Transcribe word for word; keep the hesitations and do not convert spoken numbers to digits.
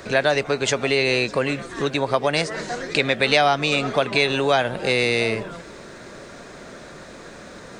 Claro, después que yo peleé con el último japonés, que me peleaba a mí en cualquier lugar. Eh,